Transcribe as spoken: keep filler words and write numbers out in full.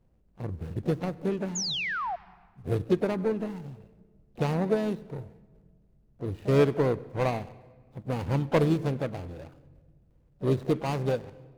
और भेड़ के साथ खेल रहा है, भेड़ की तरह बोल रहा है, क्या हो गया इसको? तो शेर को थोड़ा अपना हम पर ही संकट आ गया, तो इसके पास गया